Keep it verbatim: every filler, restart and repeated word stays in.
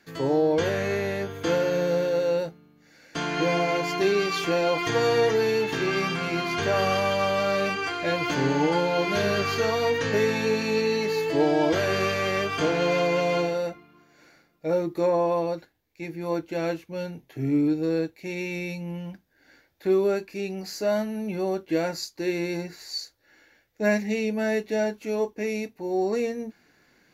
forever. Justice shall flourish in his time, and fullness of peace forever. O God, give your judgment to the king, to a king's son your justice, that he may judge your people in